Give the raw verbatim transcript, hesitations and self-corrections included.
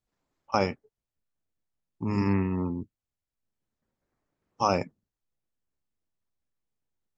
はい。うーん。はい。